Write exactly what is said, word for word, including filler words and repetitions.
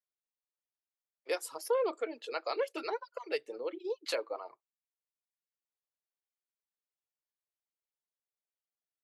いや、誘えば来るんちゃう。なんかあの人なんだかんだ言ってノリいいんちゃうかな。